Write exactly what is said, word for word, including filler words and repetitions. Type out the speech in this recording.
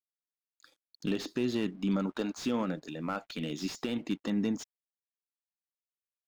Le spese di manutenzione delle macchine esistenti tendenzialmente